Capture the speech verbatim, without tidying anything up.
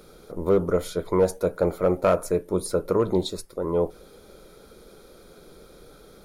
выбравших вместо конфронтации путь сотрудничества, не